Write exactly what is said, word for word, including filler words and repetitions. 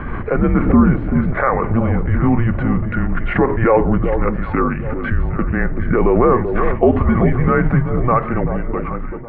And then the third is, is talent, really, is the ability to, to construct the algorithms necessary to advance these L L Ms. Ultimately, the United States is not going to win by trying to